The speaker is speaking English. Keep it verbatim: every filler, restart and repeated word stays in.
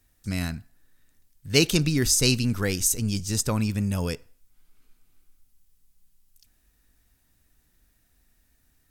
man, they can be your saving grace and you just don't even know it.